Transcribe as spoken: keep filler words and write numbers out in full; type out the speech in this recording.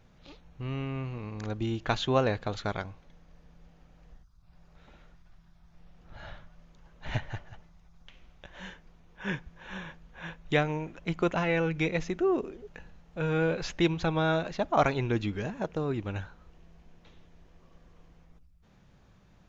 Hmm, lebih kasual ya kalau sekarang. Yang ikut A L G S itu eh, Steam sama siapa orang Indo juga atau gimana?